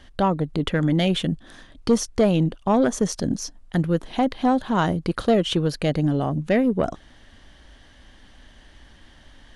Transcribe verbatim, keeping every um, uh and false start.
dogged determination, disdained all assistance, and with head held high declared she was getting along very well.